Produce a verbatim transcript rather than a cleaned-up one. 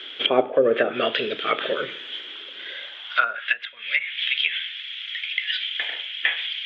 popcorn without melting the popcorn. Uh, that's one way. Thank you.